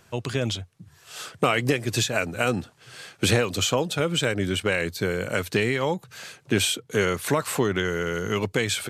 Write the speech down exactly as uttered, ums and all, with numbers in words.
Open grenzen. Nou, ik denk het is en en. Dat is heel interessant. Hè? We zijn nu dus bij het uh, F D ook. Dus uh, vlak voor de Europese